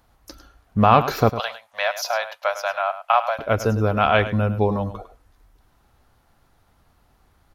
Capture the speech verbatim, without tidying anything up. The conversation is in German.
Mark verbringt mehr Zeit bei seiner Arbeit als in seiner eigenen Wohnung.